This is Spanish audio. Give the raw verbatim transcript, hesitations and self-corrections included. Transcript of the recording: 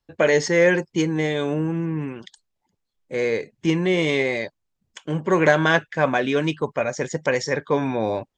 Al parecer tiene un, eh, tiene un programa camaleónico para hacerse parecer como